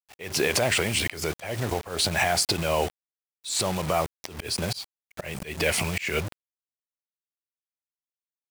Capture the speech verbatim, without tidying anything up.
it's it's actually interesting because the technical person has to know some about the business, right? They definitely should.